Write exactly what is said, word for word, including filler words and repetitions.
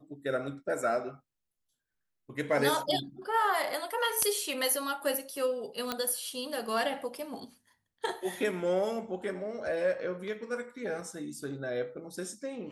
porque era muito pesado. Porque Não, parece eu que nunca, eu nunca mais assisti, mas uma coisa que eu, eu ando assistindo agora é Pokémon. Pokémon, Pokémon, é, eu via quando era criança isso aí na época. Não sei se tem